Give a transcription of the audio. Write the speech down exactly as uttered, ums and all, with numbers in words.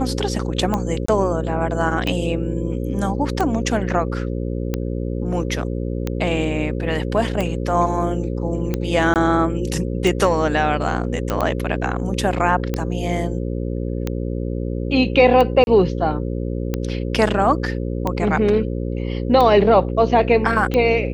Nosotros escuchamos de todo, la verdad. Eh, nos gusta mucho el rock, mucho. Eh, pero después reggaetón, cumbia, de todo, la verdad, de todo hay por acá. Mucho rap también. ¿Y qué rock te gusta? ¿Qué rock o qué rap? Uh-huh. No, el rock. O sea, ¿qué, ah. qué,